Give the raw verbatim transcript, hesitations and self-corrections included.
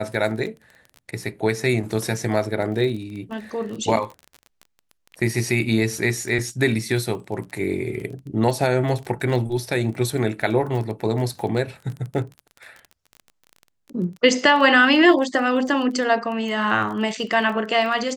más grande, que se cuece y entonces se hace más grande y Me acuerdo, sí. wow. Sí, sí, sí, y es, es, es delicioso porque no sabemos por qué nos gusta, incluso en el calor nos lo podemos comer. Está bueno, a mí me gusta, me gusta mucho la comida mexicana porque además yo